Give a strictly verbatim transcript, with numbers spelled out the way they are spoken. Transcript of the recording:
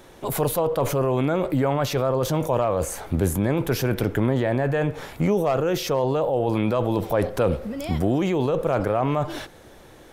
Форсат тапшыруының яңа чыгарылышын карагыз. Безнең төшерү төркеме янәдән югары Чаллы авылында булып кайтты. Бу юлы программа